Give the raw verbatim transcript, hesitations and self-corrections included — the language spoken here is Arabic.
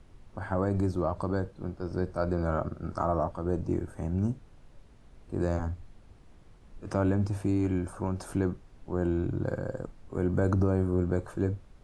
وحواجز وعقبات، وانت ازاي تعدي من الع- على العقبات دي، فاهمني كده يعني. اتعلمت فيه الفرونت فليب وال والباك دايف والباك فليب.